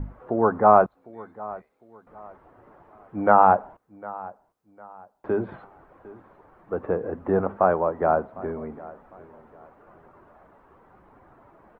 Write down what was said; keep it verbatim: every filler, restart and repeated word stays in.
for God, for God, for God, not, not, not, but to identify what God's doing.